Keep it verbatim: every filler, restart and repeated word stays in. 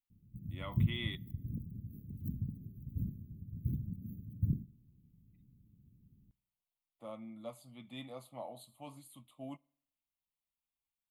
Ja, okay. Dann lassen wir den erstmal außen vor, sich zu tun.